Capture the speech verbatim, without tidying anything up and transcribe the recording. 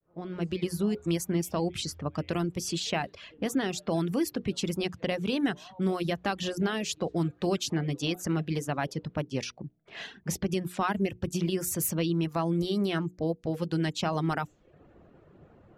Он мобилизует местные сообщества, которые он посещает. Я знаю, что он выступит через некоторое время, но я также знаю, что он точно надеется мобилизовать эту поддержку. Господин Фармер поделился своими волнениями по поводу начала марафона.